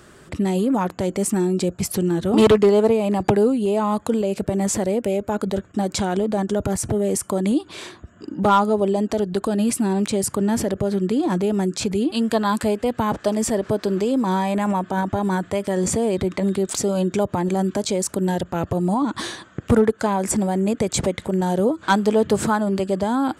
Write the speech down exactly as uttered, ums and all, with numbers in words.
వాటితో అయితే స్నానం చేపిస్తున్నారు. మీరు డెలివరీ అయినప్పుడు ఏ ఆకులు లేకపోయినా సరే వేపాకు దొరుకుతున్న చాలు, దాంట్లో పసుపు వేసుకొని బాగా ఒళ్ళంతా రుద్దుకొని స్నానం చేసుకున్నా సరిపోతుంది, అదే మంచిది. ఇంకా నాకైతే పాపతోనే సరిపోతుంది. మా ఆయన మా పాప మా అత్తయ్య కలిసే రిటర్న్ గిఫ్ట్స్ ఇంట్లో పనులంతా చేసుకున్నారు. పాపము పురుడుకు కావాల్సినవన్నీ తెచ్చిపెట్టుకున్నారు. అందులో తుఫాన్ ఉంది కదా,